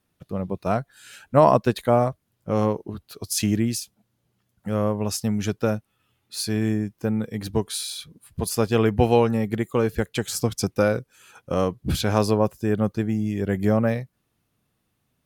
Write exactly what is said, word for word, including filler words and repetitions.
nebo tak. No a teďka uh, od Series uh, vlastně můžete si ten Xbox v podstatě libovolně, kdykoliv, jak často chcete, uh, přehazovat ty jednotlivý regiony